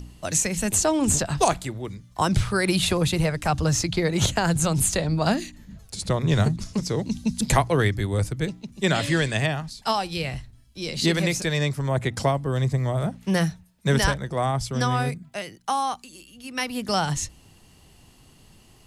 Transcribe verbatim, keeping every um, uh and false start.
Like to see if that's stolen stuff. Like you wouldn't. I'm pretty sure she'd have a couple of security guards on standby. Just on, you know, that's all. Cutlery would be worth a bit. You know, if you're in the house. Oh, yeah. Yeah. You ever nicked some... anything from like a club or anything like that? Nah. Never nah. taken a glass or anything? No. Uh, oh, maybe a glass.